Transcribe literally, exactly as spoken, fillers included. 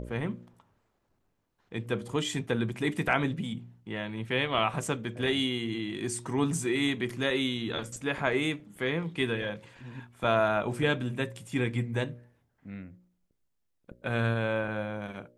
فاهم؟ انت بتخش، انت اللي بتلاقيه بتتعامل بيه يعني، فاهم؟ على حسب، بتلاقي سكرولز ايه، بتلاقي اسلحة ايه، فاهم كده يعني. ف وفيها بلدات كتيرة جدا. امم. آه